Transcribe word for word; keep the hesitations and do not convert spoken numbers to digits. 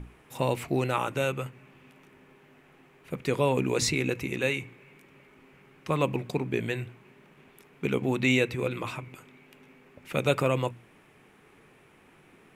يخافون عذابه، فابتغاء الوسيلة إليه طلب القرب منه بالعبودية والمحبة. فذكر